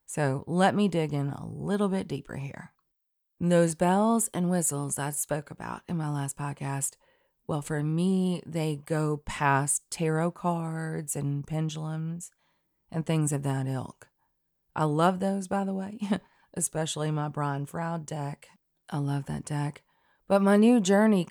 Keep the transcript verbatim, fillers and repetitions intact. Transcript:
So let me dig in a little bit deeper here. Those bells and whistles I spoke about in my last podcast, well, for me, they go past tarot cards and pendulums and things of that ilk. I love those, by the way, especially my Brian Froud deck. I love that deck. But my new journey